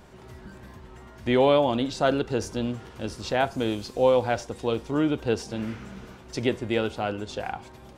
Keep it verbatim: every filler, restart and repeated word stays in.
The oil on each side of the piston, as the shaft moves, oil has to flow through the piston to get to the other side of the shaft.